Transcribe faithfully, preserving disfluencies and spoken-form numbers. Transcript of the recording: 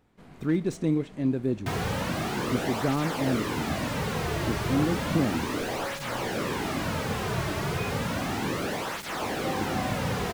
Three distinguished individuals. Mister John Anderson, distinguished twin.